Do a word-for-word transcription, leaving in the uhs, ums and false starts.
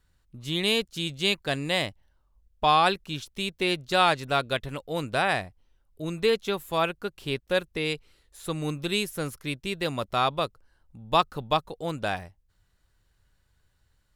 जि'नें चीजें कन्नै पाल किश्ती ते ज्हाज दा गठन होंदा ऐ, उं'दे च फर्क खेतर ते समुंदरी संस्कृति दे मताबक बक्ख-बक्ख होंदा ऐ।